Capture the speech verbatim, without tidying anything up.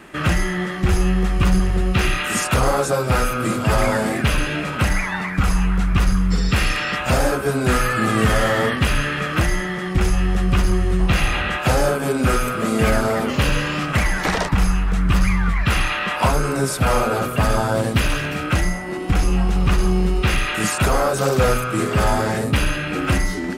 The scars I left behind haven't lift me up, haven't lift me up. On this heart I find the scars I left behind